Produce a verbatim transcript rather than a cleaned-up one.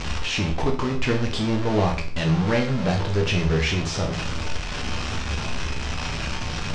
She quickly turned the key in the lock and ran back to the chamber she had summoned.